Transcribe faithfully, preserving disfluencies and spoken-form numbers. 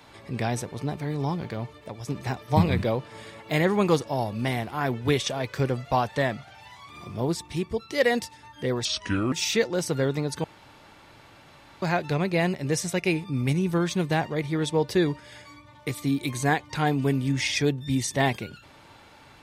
And guys, that wasn't that very long ago. That wasn't that long mm-hmm. ago. And everyone goes, oh man, I wish I could have bought them. Well, most people didn't. They were scared shitless of everything that's going on. Come again, and this is like a mini version of that right here as well too. It's the exact time when you should be stacking.